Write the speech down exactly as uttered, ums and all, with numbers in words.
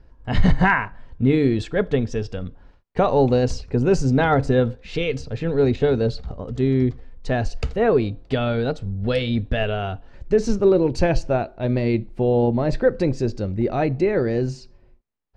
New scripting system. Cut all this, because this is narrative. Shit, I shouldn't really show this. I'll do test. There we go. That's way better. This is the little test that I made for my scripting system. The idea is